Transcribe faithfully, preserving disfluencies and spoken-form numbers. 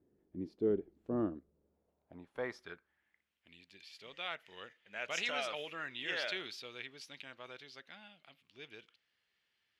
and he stood firm, and he faced it, and he did, still died for it. And that's but he tough. was older in years, yeah. too, so that he was thinking about that, too. He's like, ah, I've lived it.